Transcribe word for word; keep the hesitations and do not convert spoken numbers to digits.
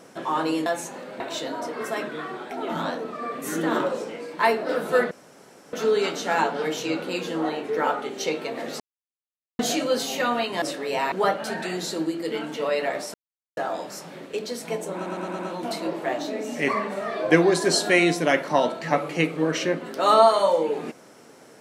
audience actions. It was like, come on, stop. I preferred Julia Child, where she occasionally dropped a chicken or something. She was showing us react what to do so we could enjoy it ourselves. It just gets a little, little, little too precious. It, there was this phase that I called cupcake worship. Oh.